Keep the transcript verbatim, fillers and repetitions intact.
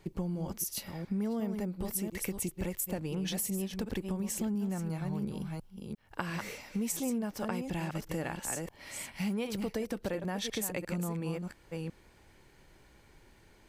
pomôcť. Milujem ten pocit, keď si predstavím, že si niekto pri pomyslení na mňa honí. Ach, myslím na to aj práve teraz. Hneď po tejto prednáške z ekonómie